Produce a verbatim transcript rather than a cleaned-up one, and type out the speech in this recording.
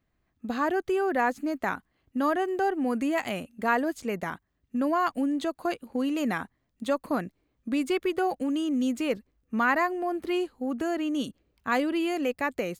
ᱵᱷᱟᱨᱚᱛᱤᱭᱚ ᱨᱟᱡᱽᱱᱮᱛᱟ ᱱᱚᱨᱮᱱᱫᱚᱨᱚ ᱢᱳᱫᱤᱭᱟᱜ ᱮ ᱜᱟᱞᱚᱪ ᱞᱮᱫᱟ, ᱱᱚᱣᱟ ᱩᱱᱡᱚᱠᱷᱚᱡ ᱦᱩᱭ ᱞᱮᱱᱟ ᱡᱚᱠᱷᱚᱱ ᱵᱤᱡᱮᱯᱤ ᱫᱚ ᱩᱱᱤ ᱱᱤᱡᱮᱨ ᱢᱟᱨᱟᱝ ᱢᱚᱱᱛᱨᱤ ᱦᱩᱫᱟᱹ ᱨᱤᱱᱤᱡ ᱟᱹᱭᱩᱨᱤᱭᱟᱹ ᱞᱮᱠᱟᱛᱮᱭ